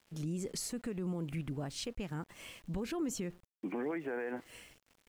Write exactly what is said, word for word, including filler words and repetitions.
Église, ce que le monde lui doit chez Perrin. Bonjour monsieur. Bonjour Isabelle.